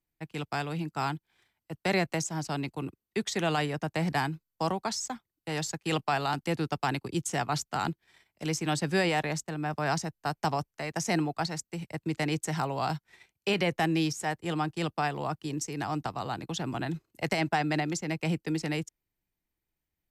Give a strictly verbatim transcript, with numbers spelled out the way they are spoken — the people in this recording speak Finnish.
kilpailuihinkaan. Et periaatteessahan se on niin kuin yksilölaji, jota tehdään porukassa ja jossa kilpaillaan tietyllä tapaa niin kuin itseä vastaan. Eli siinä on se vyöjärjestelmä ja voi asettaa tavoitteita sen mukaisesti, että miten itse haluaa edetä niissä, että ilman kilpailuakin siinä on tavallaan niin kuin semmoinen eteenpäin menemisen ja kehittymisen itse.